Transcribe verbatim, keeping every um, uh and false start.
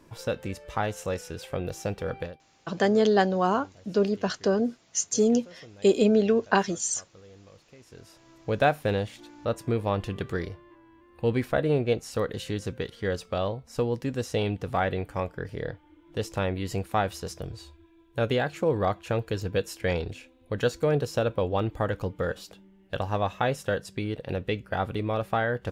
Offset these pie slices from the center a bit. Daniel Lanois, Dolly Parton, Sting et Emmylou Harris. With that finished, let's move on to debris. We'll be fighting against sort issues a bit here as well, so we'll do the same divide and conquer here, this time using five systems. Now the actual rock chunk is a bit strange. We're just going to set up a one particle burst. It'll have a high start speed and a big gravity modifier to